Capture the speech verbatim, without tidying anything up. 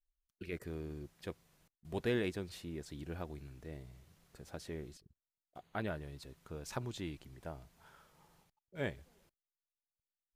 이게 그 저 모델 에이전시에서 일을 하고 있는데 그 사실 이제 아, 아니요 아니요 이제 그 사무직입니다. 네.